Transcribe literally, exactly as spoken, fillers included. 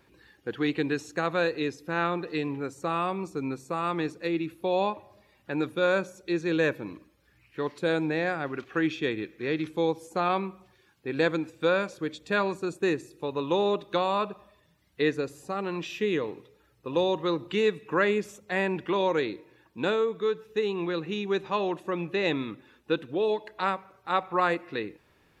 that we can discover is found in the Psalms, and the Psalm is eighty-four, and the verse is eleven. If you'll turn there, I would appreciate it. The eighty-fourth Psalm, the eleventh verse, which tells us this: "For the Lord God is a sun and shield. The Lord will give grace and glory. No good thing will he withhold from them that walk up uprightly."